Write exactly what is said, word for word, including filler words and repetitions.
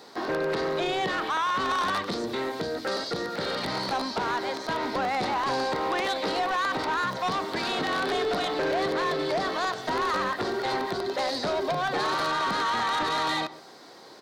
in our hearts. Somebody somewhere will hear our cries for freedom if we never, never stop. There's no more lies.